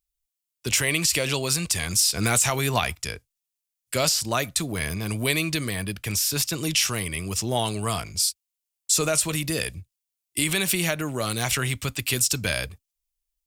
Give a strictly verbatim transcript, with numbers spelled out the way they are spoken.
The training schedule was intense, and that's how he liked it. Gus liked to win, and winning demanded consistently training with long runs. So that's what he did, even if he had to run after he put the kids to bed.